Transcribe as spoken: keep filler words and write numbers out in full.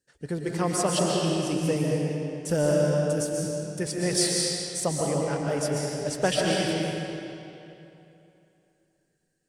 Because it becomes such an easy thing to dis dismiss somebody on that basis, especially if